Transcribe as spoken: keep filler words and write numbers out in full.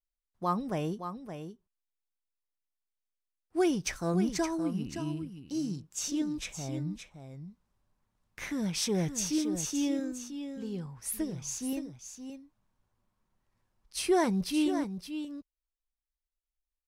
王维，王维。渭城朝雨浥轻尘，客舍青青柳色新。劝君